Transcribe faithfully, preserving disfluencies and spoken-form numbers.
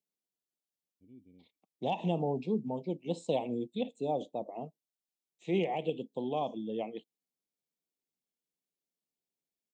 جميل، جميل. لا إحنا موجود، موجود لسه يعني في احتياج طبعًا، في عدد الطلاب اللي يعني